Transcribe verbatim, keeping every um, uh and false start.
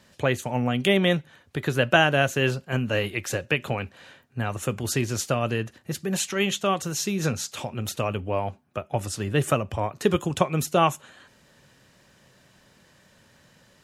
place for online gaming because they're badasses and they accept Bitcoin. Now the football season started. It's been a strange start to the season. Tottenham started well, but obviously they fell apart. Typical Tottenham stuff.